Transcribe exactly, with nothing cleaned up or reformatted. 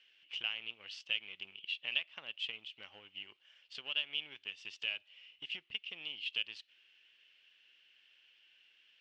declining or stagnating niche. And that kind of changed my whole view. So what I mean with this is that if you pick a niche that is